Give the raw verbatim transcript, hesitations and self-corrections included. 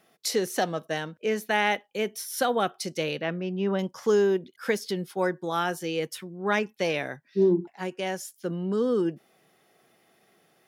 to some of them is that it's so up to date. I mean, you include Kristen Ford Blasey, it's right there. Mm. I guess the mood